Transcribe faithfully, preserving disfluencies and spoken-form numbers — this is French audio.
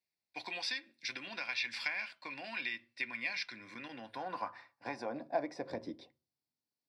Pour commencer, je demande à Rachel Frère comment les témoignages que nous venons d'entendre résonnent avec sa pratique.